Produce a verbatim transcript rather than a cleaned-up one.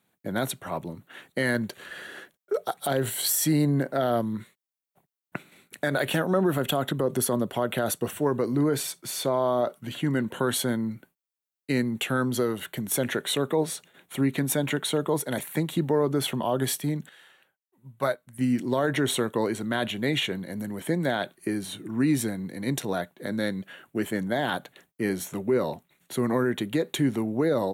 and that's a problem. And I've seen, um, and I can't remember if I've talked about this on the podcast before, but Lewis saw the human person in terms of concentric circles, three concentric circles. And I think he borrowed this from Augustine, but the larger circle is imagination. And then within that is reason and intellect. And then within that is the will. So in order to get to the will,